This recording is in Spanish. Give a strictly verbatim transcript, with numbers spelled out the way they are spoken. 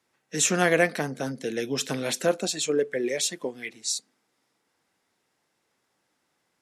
Es una gran cantante, le gustan las tartas y suele pelearse con Eris.